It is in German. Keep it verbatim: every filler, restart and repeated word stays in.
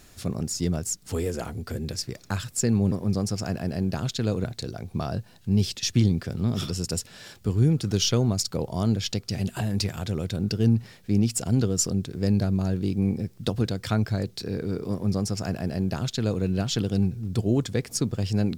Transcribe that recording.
von uns jemals vorhersagen können, dass wir achtzehn Monate und sonst was einen, einen Darsteller oder lang mal nicht spielen können. Ne? Also das ist das berühmte The Show Must Go On, das steckt ja in allen Theaterleuten drin wie nichts anderes. Und wenn da mal wegen doppelter Krankheit äh, und sonst was einen, einen Darsteller oder eine Darstellerin droht wegzubrechen, dann